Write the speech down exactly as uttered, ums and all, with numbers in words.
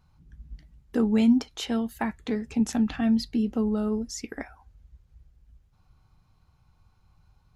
The wind chill factor can sometimes be below zero.